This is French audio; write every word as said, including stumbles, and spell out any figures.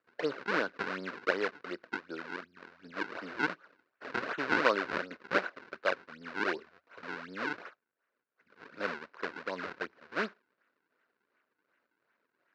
confie un tel ministériel sur les prises de, de, de, de décision, souvent dans les ministères, qui se passe au niveau du Premier ministre, même du président de la République,